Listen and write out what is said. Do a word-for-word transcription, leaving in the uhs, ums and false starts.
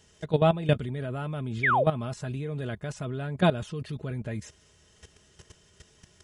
Barack Obama y la primera dama Michelle Obama salieron de la Casa Blanca a las ocho y cuarenta y cinco.